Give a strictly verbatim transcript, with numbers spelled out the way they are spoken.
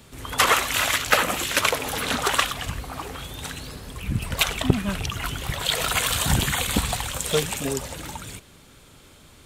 Thôi, mùi.